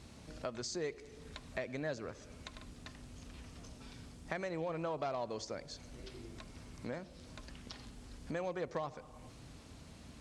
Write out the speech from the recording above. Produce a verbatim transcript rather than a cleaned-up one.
of the sick at Gennesareth. How many want to know about all those things? Yeah? How many want to be a prophet?